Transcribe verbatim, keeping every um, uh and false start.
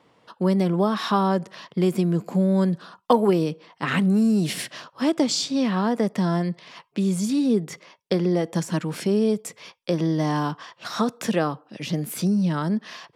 وين الواحد لازم يكون قوي عنيف، وهذا الشيء عادة بيزيد التصرفات الخطرة جنسياً،